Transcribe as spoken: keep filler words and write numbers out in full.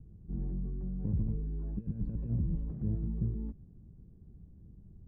Photo लेना चाहते हो ले सकते हो।